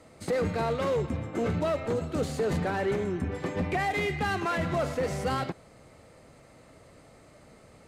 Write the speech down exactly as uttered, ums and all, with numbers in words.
Seu calor, um pouco dos seus carinhos. Querida mãe, você sabe